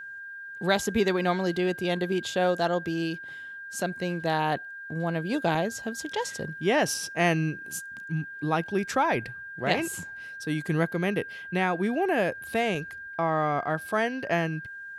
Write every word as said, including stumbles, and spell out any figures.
recipe that we normally do at the end of each show. That'll be something that one of you guys have suggested. Yes, and likely tried, right? Yes. So you can recommend it. Now, we want to thank our our friend and